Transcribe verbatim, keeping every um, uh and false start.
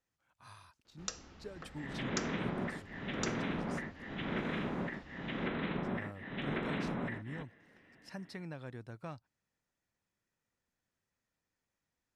아, 진짜 좋으신 자, 공팔칠 번은요. 산책 나가려다가